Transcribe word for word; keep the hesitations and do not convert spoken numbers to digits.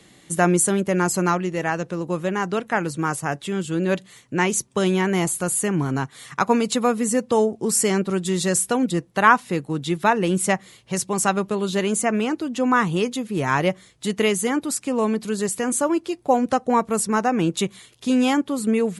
da missão internacional liderada pelo governador Carlos Mas Ratinho Júnior na Espanha nesta semana. A comitiva visitou o Centro de Gestão de Tráfego de Valência, responsável pelo gerenciamento de uma rede viária de trezentos quilômetros de extensão e que conta com aproximadamente quinhentos mil